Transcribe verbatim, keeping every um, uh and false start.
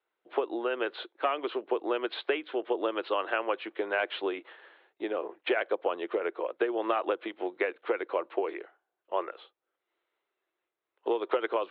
put limits, Congress will put limits, states will put limits on how much you can actually, you know, jack up on your credit card. They will not let people get credit card poor here on this. Although the credit cards